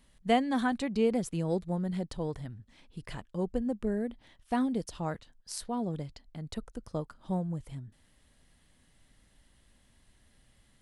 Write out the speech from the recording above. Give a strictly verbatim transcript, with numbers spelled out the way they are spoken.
Then the hunter did as the old woman had told him. He cut open the bird, found its heart, swallowed it, and took the cloak home with him.